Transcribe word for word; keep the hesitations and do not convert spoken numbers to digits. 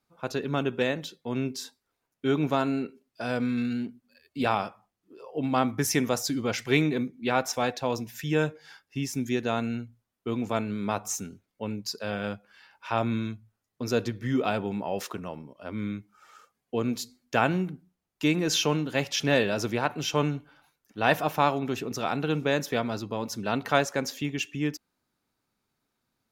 hatte immer eine Band und irgendwann, ähm, ja, um mal ein bisschen was zu überspringen, im Jahr zweitausendvier hießen wir dann irgendwann Matzen und äh, haben unser Debütalbum aufgenommen. Ähm, und dann ging es schon recht schnell. Also wir hatten schon Live-Erfahrungen durch unsere anderen Bands. Wir haben also bei uns im Landkreis ganz viel gespielt.